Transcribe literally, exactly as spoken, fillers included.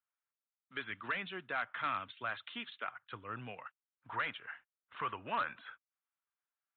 Visit Grainger.com slash keepstock to learn more. Grainger, for the ones